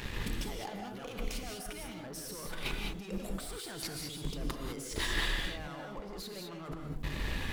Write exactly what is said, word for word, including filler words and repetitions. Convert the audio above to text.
Så det är också känslan som kittlar på vis. Så länge man har